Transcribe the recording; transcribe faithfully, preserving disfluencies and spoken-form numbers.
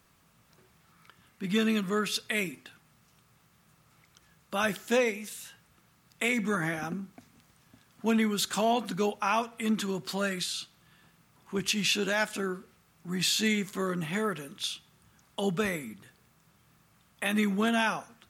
beginning in verse eight. By faith, Abraham, when he was called to go out into a place which he should after receive for inheritance, obeyed. And he went out,